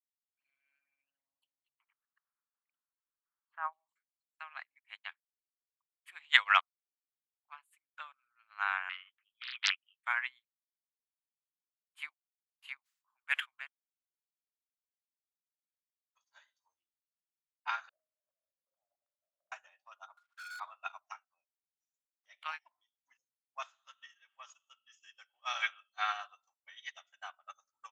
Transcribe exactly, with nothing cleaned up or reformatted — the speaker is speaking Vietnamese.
Sao sao lại như thế nhỉ? Chưa hiểu lắm. Washington là Paris. Chịu, chịu, không biết, không biết. À, à, vậy thôi là ông ông là ông tặng rồi. Dạ, tôi Washington đi Washington đê xê là của ờ, à, là thuộc Mỹ hay là thế nào mà nó là thủ đô